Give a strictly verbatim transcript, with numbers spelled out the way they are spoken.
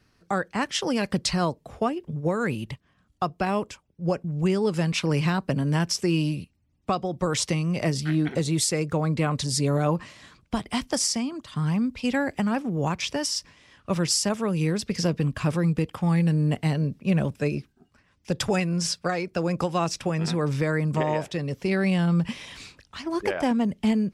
are actually, I could tell, quite worried about what will eventually happen. And that's the bubble bursting, as you as you say, going down to zero. But at the same time, Peter, and I've watched this over several years because I've been covering Bitcoin and, and you know, the the twins, right? The Winklevoss twins, mm-hmm. who are very involved yeah, yeah. in Ethereum. I look yeah. at them and, and